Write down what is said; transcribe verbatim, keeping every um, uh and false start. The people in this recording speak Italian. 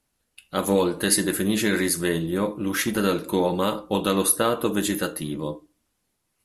A volte si definisce il risveglio l'uscita dal coma o dallo stato vegetativo.